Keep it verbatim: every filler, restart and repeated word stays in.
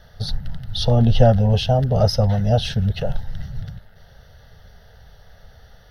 سوالی کرده باشم با عصبانیت شروع کرد.